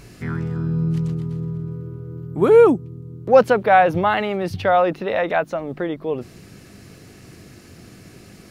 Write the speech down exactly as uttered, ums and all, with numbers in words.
Woo! What's up guys, my name is Charlie. Today I got something pretty cool to